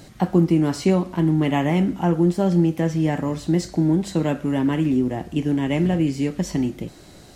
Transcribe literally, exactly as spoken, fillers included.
A continuació, enumerarem alguns dels mites i errors més comuns sobre el programari lliure i donarem la visió que se n'hi té.